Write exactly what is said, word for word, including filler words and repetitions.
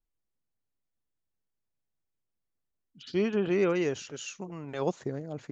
Sí, sí, sí, oye, es, es un negocio, ¿eh? Al